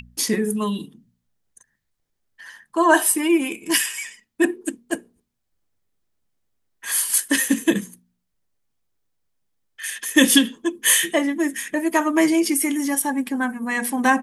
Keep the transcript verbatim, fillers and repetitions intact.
X não. Como assim? É tipo isso. Eu ficava, mas gente, se eles já sabem que o navio vai afundar,